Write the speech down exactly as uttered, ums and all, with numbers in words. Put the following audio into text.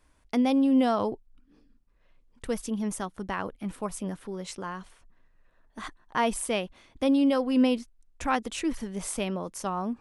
And then you know, twisting himself about and forcing a foolish laugh. I say, then you know we may try the truth of this same old song.